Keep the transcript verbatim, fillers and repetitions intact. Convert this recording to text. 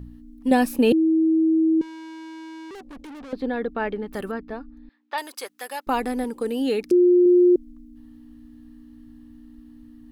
నా స్నేహితుడు పుట్టినరోజునాడు పాడిన తర్వాత తాను చెత్తగా పాడాననుకుని ఏడ్చి